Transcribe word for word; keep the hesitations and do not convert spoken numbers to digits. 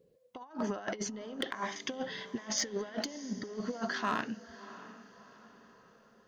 Bogwa is named after Nasiruddin Bughra Khan.